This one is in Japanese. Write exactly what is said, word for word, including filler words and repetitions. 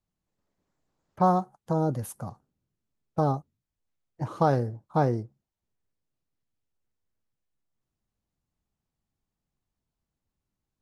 た、たですか。た、はい、はい。